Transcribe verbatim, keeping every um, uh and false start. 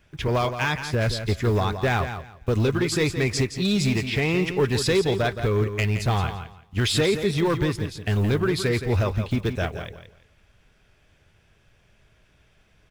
to allow access if you're locked out. But LibertySafe makes it easy to change or disable that code anytime. Your safe is your business, and LibertySafe will help you keep it that way.